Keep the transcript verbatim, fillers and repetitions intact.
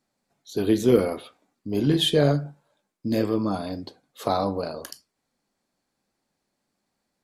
The reserve militia, never mind, farewell.